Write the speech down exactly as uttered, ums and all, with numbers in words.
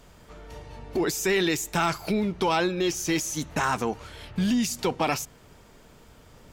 Pues él está junto al necesitado, listo para...